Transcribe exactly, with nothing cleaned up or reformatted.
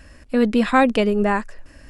It would be hard getting back.